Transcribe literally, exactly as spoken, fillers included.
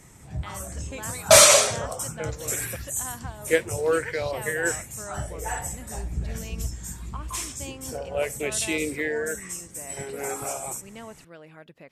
And last, last but not least, uh, getting a workout here for a woman who's doing awesome things. Got like machine here, and then uh, we know it's really hard to pick